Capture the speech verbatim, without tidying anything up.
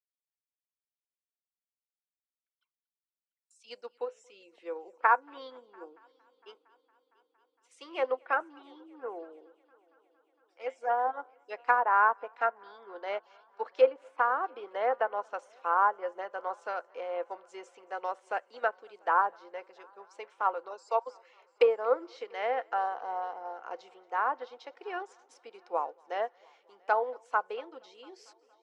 Sido possível, o caminho. E sim, é no caminho. Exato, é caráter, é caminho, né, porque ele sabe, né, das nossas falhas, né, da nossa, eh, vamos dizer assim, da nossa imaturidade, né, que a gen que eu sempre falo, nós somos perante, né, a a a divindade, a gente é criança espiritual, né, então sabendo disso